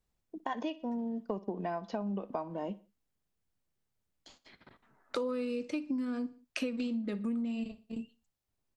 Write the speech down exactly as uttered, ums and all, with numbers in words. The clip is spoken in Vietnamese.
Bạn thích ừ, cầu thủ nào trong đội bóng đấy? Tôi thích ờ, Kevin De Bruyne.